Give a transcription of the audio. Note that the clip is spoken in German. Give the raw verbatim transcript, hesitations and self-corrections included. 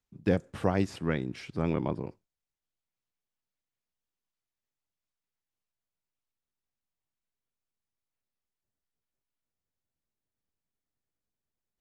der Price Range, sagen wir mal so.